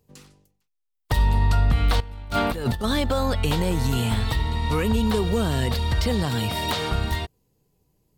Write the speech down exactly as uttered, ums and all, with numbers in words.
The Bible in a Year, bringing the Word to life.